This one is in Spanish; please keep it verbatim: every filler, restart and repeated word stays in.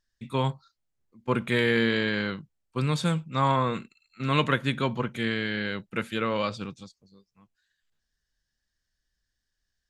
porque, pues no sé, no, no lo practico porque prefiero hacer otras cosas, ¿no?